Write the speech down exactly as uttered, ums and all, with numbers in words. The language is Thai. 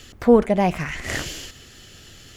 พูดก็ได้ค่ะ